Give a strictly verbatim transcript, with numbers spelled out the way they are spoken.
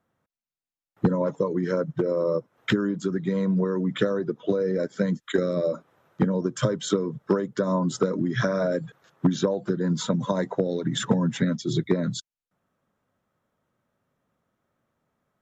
You know, I thought we had uh, periods of the game where we carried the play. I think, uh, you know, the types of breakdowns that we had resulted in some high-quality scoring chances against.